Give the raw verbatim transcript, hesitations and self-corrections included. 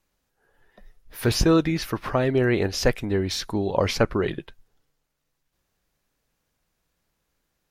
Facilities for primary and secondary school are separated.